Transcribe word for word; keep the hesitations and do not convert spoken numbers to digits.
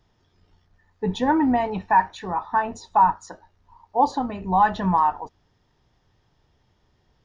The German manufacturer Heinz Fahtze also made larger models.